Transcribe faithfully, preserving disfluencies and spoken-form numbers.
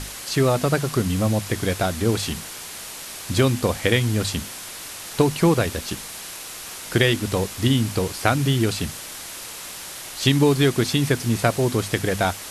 父を温かく見守ってくれた両親、ジョンとヘレン・ヨシンと兄弟たち、クレイグとディーンとサンディ・ヨシン、辛抱強く親切にサポートしてくれた